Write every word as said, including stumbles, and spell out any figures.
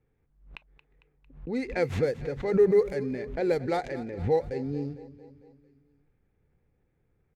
wi eve teƒe ɖoɖo ene ele bla ene vɔ enyi.